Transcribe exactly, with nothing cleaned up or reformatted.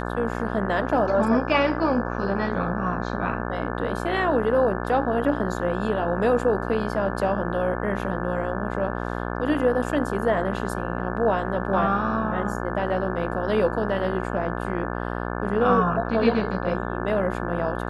就是很难找到同甘共苦的那种哈，是吧？对对，现在我觉得我交朋友就很随意了，我没有说我刻意要交很多人，认识很多人，或者说我就觉得顺其自然的事情啊，不玩的不玩没关系，大家都没空，那有空大家就出来聚。我觉得我交朋友很随意，没有什么要求。